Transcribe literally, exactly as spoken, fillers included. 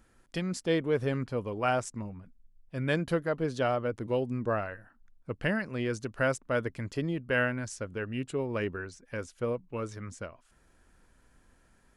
Tim stayed with him till the last moment, and then took up his job at the Golden Briar, apparently as depressed by the continued barrenness of their mutual labors as Philip was himself.